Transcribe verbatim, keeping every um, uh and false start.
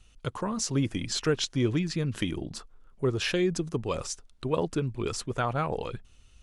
Across Lethe stretched the Elysian fields, where the shades of the blessed dwelt in bliss without alloy.